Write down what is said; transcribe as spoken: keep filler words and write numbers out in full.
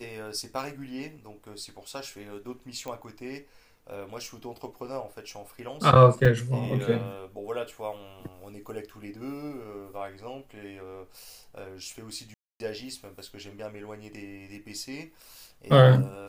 Et euh, c'est pas régulier, donc euh, c'est pour ça que je fais euh, d'autres missions à côté. Euh, moi, je suis auto-entrepreneur, en fait, je suis en freelance. Ah, ok, je vois. Et Ok. euh, bon, voilà, tu vois, on, on est collègues tous les deux, euh, par exemple. Et euh, euh, je fais aussi du visagisme parce que j'aime bien m'éloigner des, des P C. Et, Ouais. euh,